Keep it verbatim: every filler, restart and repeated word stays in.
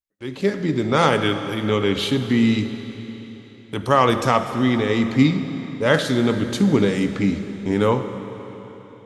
They can't be denied that, you know, they should be, they're probably top three in the A P. They're actually the number two in the A P, you know?